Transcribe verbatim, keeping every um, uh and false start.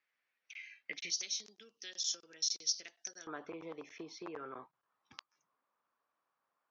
Existeixen dubtes sobre si es tracta del mateix edifici o no.